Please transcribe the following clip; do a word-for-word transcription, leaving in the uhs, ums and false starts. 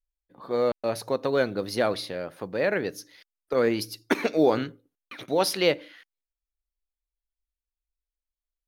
Х Скотта Лэнга взялся ФБРовец. То есть он после